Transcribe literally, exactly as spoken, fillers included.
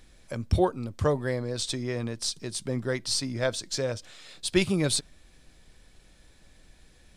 important the program is to you, and it's it's been great to see you have success. Speaking of